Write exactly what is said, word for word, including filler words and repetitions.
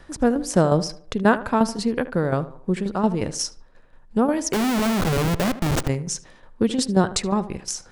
by themselves do not constitute a girl, which is obvious, nor is any one girl without these things, which is not too obvious.